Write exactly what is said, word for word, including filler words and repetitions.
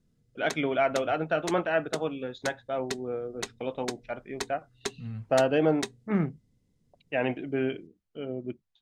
الاكل والقعده والقعده انت طول ما انت قاعد بتاكل سناكس بقى وشوكولاته ومش عارف ايه وبتاع. مم. فدايما يعني ب... ب... بت...